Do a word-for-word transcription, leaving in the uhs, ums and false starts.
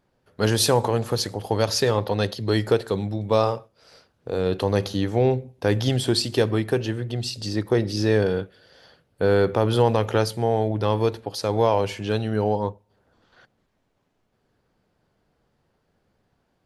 Bah, je sais, encore une fois, c'est controversé, hein. T'en as qui boycottent comme Booba, euh, t'en as qui y vont. T'as Gims aussi qui a boycott. J'ai vu Gims, il disait quoi? Il disait euh, euh, pas besoin d'un classement ou d'un vote pour savoir, je suis déjà numéro un.